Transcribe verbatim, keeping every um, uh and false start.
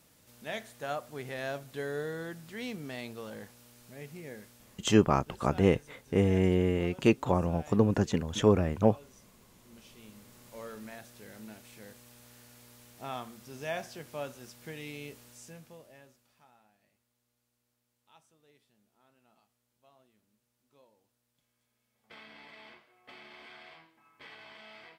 Next up we have Der Dream Mangler right here. YouTuber とかで、えー、結構あの子供たちの将来のUm, Disaster Fuzz is pretty simple as pie. Oscillation, on and off. Volume, go.